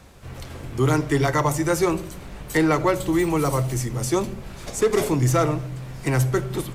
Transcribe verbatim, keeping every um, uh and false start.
Durante la capacitación, en la cual tuvimos la participación, se profundizaron en aspectos